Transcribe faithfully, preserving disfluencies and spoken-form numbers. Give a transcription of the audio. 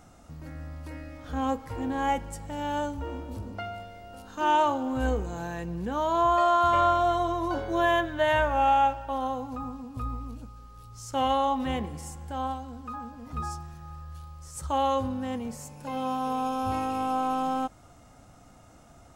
How can I tell? How will I know when there are oh so many stars, so many stars?